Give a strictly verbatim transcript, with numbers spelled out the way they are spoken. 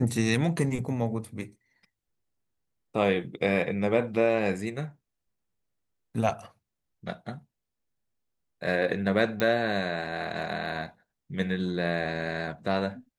انت ممكن يكون موجود في بيت. طيب آه النبات ده زينة؟ لا. لا. آه النبات ده آه من ال آه، بتاع ده